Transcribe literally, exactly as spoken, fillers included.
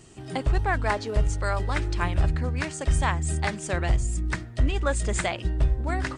Equip our graduates for a lifetime of career success and service. Needless to say, we're